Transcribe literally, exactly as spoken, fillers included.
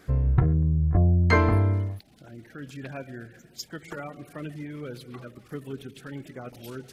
I encourage you to have your scripture out in front of you as we have the privilege of turning to God's Word